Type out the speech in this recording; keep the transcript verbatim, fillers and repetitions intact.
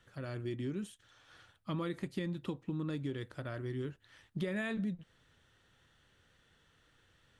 karar veriyoruz. Amerika kendi toplumuna göre karar veriyor. Genel bir